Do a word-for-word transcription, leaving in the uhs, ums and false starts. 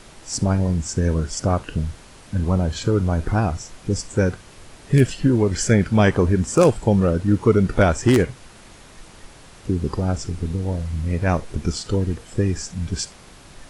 The smiling sailor stopped me, and when I showed my pass, just said, "If you were Saint Michael himself, comrade, you couldn't pass here." Through the glass of the door I made out the distorted face and just